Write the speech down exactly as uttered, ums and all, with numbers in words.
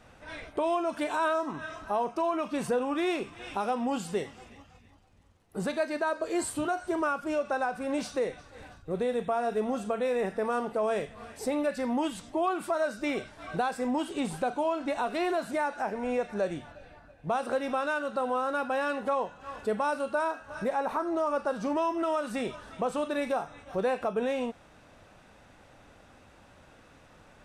ټولو کې عام او ټولو کې ضروری هغه مز دی ځکه چې دا په اس صورت کې معافي او تلافي نشته نو دې لپاره د مز ډېر اهتمام کوئ څنګه چې مز کول فرض دی داسې مز از د کول دی هغې نه زیات اهمیت لري بعض غریبانانو ته معنا بیان کو چې بعضو ته د الحمد هغه ترجمه هم نه ورځي بس ودرېږه خدای قبلې